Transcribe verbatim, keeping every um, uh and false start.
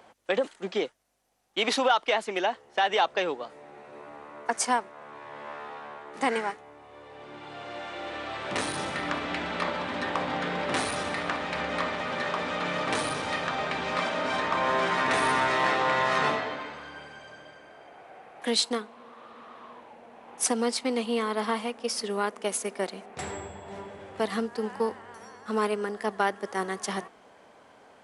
Madam रुकिए, ये भी सुबह आपके यहाँ से मिला, शायद ये आपका ही होगा। अच्छा, धन्यवाद। कृष्णा, समझ में नहीं आ रहा है कि शुरुआत कैसे करें, पर हम तुमको हमारे मन का बात बताना चाहते।